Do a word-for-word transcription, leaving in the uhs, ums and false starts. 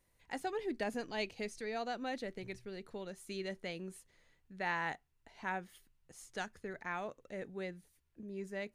As someone who doesn't like history all that much, I think it's really cool to see the things that have stuck throughout it with music